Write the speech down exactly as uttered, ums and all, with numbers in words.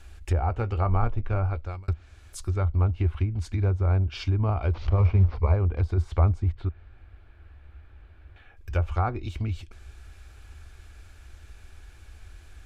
Theaterdramatiker hat damals gesagt, manche Friedenslieder seien schlimmer als Pershing zwei und S S zwanzig zu. Da frage ich mich,